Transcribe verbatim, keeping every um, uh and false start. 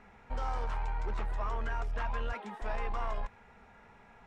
With your phone out, snapping like you Fable.